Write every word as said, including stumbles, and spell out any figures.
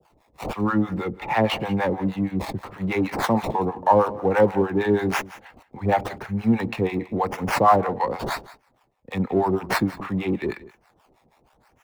through the passion that we use to create some sort of art, whatever it is, we have to communicate what's inside of us in order to create it.